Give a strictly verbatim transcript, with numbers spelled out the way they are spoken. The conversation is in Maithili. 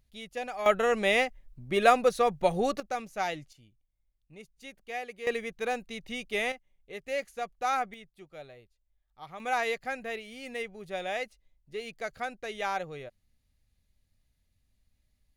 किचन ऑर्डरमे विलम्बसँ बहुत तमसायल छी। निश्चित कयल गेल वितरण तिथिकेँ एतेक सप्ताह बीत चुकल अछि, आ हमरा एखन धरि ई नहि बूझल अछि जे ई कखन तैयार होयत।